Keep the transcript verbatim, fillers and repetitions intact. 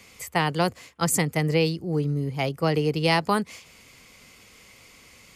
tárlat a Szentendrei Új Műhely Galériában.